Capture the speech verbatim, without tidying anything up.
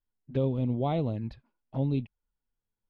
though in Wieland only